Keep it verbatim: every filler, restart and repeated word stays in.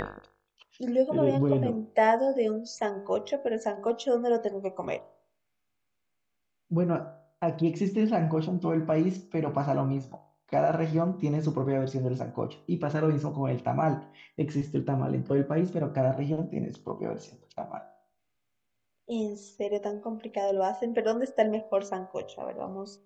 Y luego me Eh, habían bueno, comentado de un sancocho, pero el sancocho, ¿dónde lo tengo que comer? bueno, aquí existe el sancocho en todo el país, pero pasa lo mismo. Cada región tiene su propia versión del sancocho. Y pasa lo mismo con el tamal. Existe el tamal en todo el país, pero cada región tiene su propia versión del tamal. En serio, tan complicado lo hacen, pero ¿dónde está el mejor sancocho? A ver, vamos